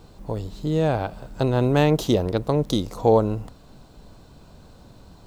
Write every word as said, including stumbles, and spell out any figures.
โหยเหี้ยอันนั้นแม่งเขียนกันต้องกี่คน